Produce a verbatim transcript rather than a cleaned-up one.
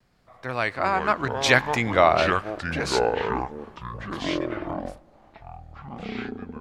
They're like, ah, I'm not rejecting God. Rejecting just God.